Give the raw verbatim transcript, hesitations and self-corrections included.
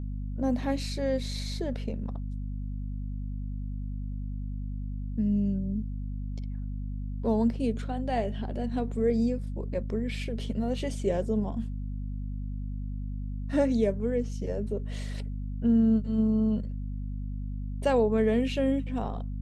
那它是饰品吗？嗯，我们可以穿戴它，但它不是衣服，也不是饰品，那它是鞋子吗？也不是鞋子。嗯，在我们人身上。